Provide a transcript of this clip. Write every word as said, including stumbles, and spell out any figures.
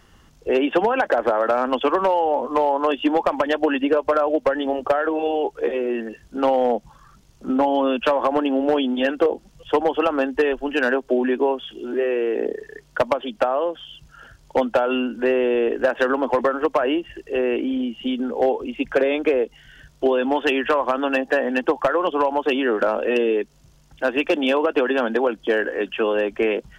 Eh, y somos de la casa, ¿verdad? Nosotros no, no, no hicimos campaña política para ocupar ningún cargo, eh, no, no trabajamos ningún movimiento, somos solamente funcionarios públicos de, capacitados con tal de, de hacer lo mejor para nuestro país, eh, y si o, y si creen que podemos seguir trabajando en este en estos cargos, nosotros vamos a seguir, ¿verdad? Eh, así que niego categóricamente cualquier hecho de que